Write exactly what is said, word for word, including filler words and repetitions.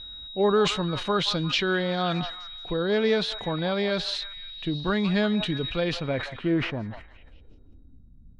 orders from the first centurion, Quirinius Cornelius, to bring him to the place of execution.